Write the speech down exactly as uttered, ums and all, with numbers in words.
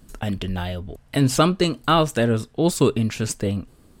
undeniable. And something else that is also interesting